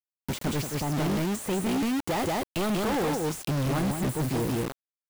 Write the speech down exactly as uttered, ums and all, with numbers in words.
spending, saving, debt, and goals in one simple view.